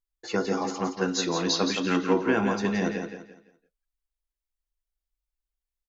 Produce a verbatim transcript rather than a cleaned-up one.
qed jagħti ħafna attenzjoni sabiex din il-problema tingħeleb.